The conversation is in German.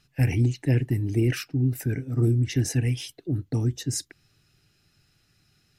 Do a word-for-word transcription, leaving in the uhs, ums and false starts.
erhielt er den Lehrstuhl für Römisches Recht und Deutsches